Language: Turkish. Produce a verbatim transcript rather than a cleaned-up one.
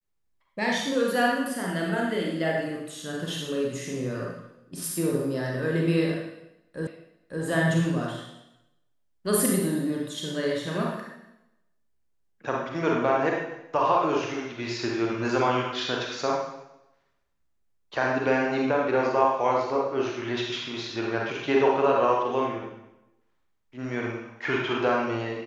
Ben şimdi özendim senden. Ben de ileride yurt dışına taşınmayı düşünüyorum. İstiyorum yani. Öyle bir ö- özencim var. Nasıl bir duygu yurt dışında yaşamak? Ya bilmiyorum, ben hep daha özgür gibi hissediyorum ne zaman yurt dışına çıksam. Kendi benliğimden biraz daha fazla özgürleşmiş gibi hissediyorum. Yani Türkiye'de o kadar rahat olamıyorum. Bilmiyorum, kültürden mi,